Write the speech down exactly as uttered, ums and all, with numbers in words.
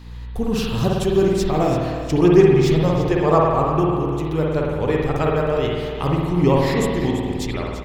কোনো সাহায্যকারী ছাড়া চোরেদের নিশানা হতে পারা পাণ্ডব বর্জিত একটা ঘরে থাকার ব্যাপারে আমি খুবই অস্বস্তি বোধ করছিলাম।